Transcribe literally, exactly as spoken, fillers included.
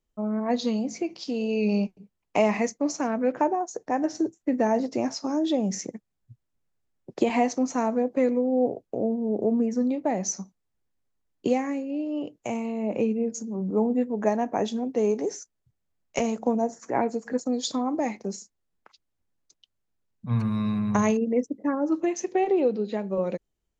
A agência que é a responsável, cada, cada cidade tem a sua agência, que é responsável pelo o, o Miss Universo. E aí é, eles vão divulgar na página deles é, quando as, as inscrições estão abertas. Hum, Aí, nesse caso, foi esse período de agora.